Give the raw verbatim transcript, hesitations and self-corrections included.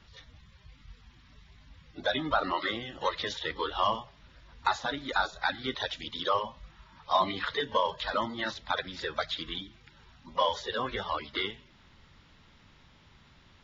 در این برنامه ارکستر گلها اثری از علی تجویدی را آمیخته با کلامی از پرویز وکیلی با صدای هایده